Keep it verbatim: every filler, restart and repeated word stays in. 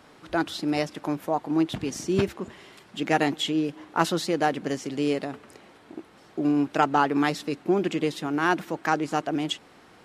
Portanto, o semestre com foco muito específico de garantir à sociedade brasileira um trabalho mais fecundo, direcionado, focado exatamente